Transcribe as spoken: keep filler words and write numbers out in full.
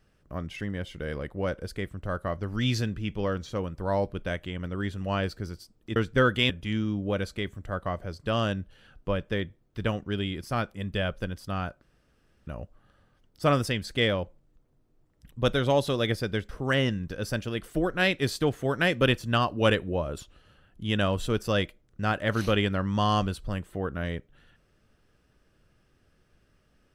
on stream yesterday, like what Escape from Tarkov, the reason people are so enthralled with that game, and the reason why is because it's it, there's there are games that do what Escape from Tarkov has done, but they they don't really, it's not in depth, and it's not, no, it's not on the same scale. But there's also, like I said, there's trend essentially. Like Fortnite is still Fortnite, but it's not what it was, you know. So it's like not everybody and their mom is playing Fortnite.